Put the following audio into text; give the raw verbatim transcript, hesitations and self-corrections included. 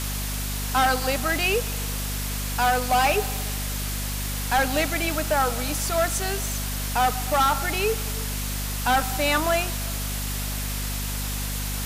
our liberty, our life, our liberty with our resources, our property, our family,